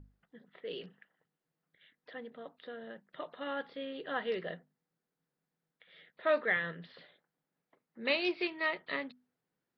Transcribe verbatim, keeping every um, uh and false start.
Let's see. Tiny Pop, uh, Pop Party. Oh, here we go. Programs. Amazing Night and